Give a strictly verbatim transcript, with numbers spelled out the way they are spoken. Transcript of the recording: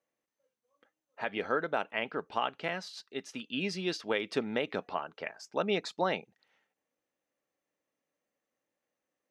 Have you heard about Anchor Podcasts? It's the easiest way to make a podcast. Let me explain.